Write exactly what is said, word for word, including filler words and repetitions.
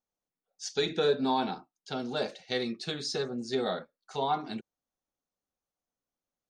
Speedbird Niner, turn left heading two seven zero, climb and